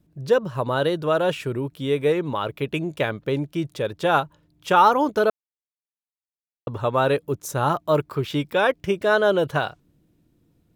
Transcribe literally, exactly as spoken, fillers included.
जब हमारे द्वारा शुरू किए गए मार्केटिंग कैम्पेन की चर्चा चारों तरफ, तब हमारे उत्साह और खुशी का ठिकाना न था।